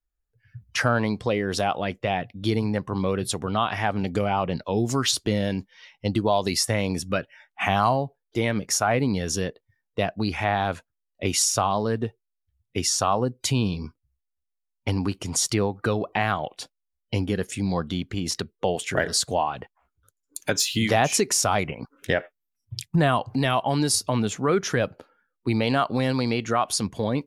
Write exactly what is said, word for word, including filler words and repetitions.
churning players out like that, getting them promoted. So we're not having to go out and overspend and do all these things. But how damn exciting is it that we have a solid, a solid team and we can still go out and get a few more D Ps to bolster right. the squad. That's huge. That's exciting. Yep. Now, now on this, on this road trip, we may not win. We may drop some points.